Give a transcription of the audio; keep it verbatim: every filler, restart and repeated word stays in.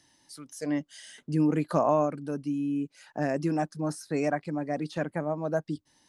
Costruzione di un ricordo, di ehm, di un'atmosfera che magari cercavamo da pic